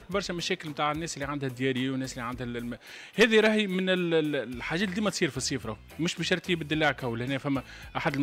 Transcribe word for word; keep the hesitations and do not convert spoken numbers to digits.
برشا مشاكل نتاع الناس اللي عندها دياري والناس اللي عندها الم... هذه راهي من الحاجات اللي ديما تصير في الصيف، مش بشرط يبدل لها كول. هنا فما احد